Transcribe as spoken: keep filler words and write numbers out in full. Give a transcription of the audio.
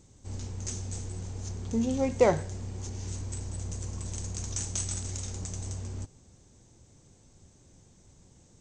They're just right there.